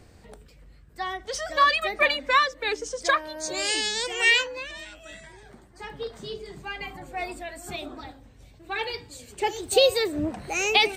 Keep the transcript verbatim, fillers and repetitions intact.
This is not even Freddy Fazbear's. This is Chuck E. Cheese. Chuck E. Cheese is fun as a Freddy's are the same way. Chuck E. Cheese is